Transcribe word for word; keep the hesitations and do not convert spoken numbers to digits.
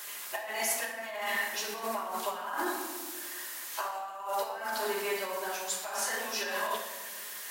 Na jednej strane, že Boh mal plán, a plán, ktorý viedol k nášmu spaseniu, že